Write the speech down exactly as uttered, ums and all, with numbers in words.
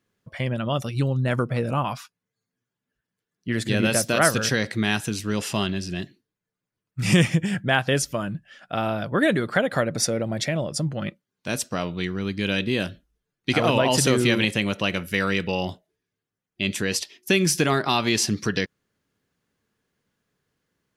payment a month, like you will never pay that off. You're just gonna yeah, that's that that's the trick. Math is real fun, isn't it? Math is fun. Uh, we're gonna do a credit card episode on my channel at some point. That's probably a really good idea. Because oh, like also, do, if you have anything with like a variable interest, things that aren't obvious and predictable.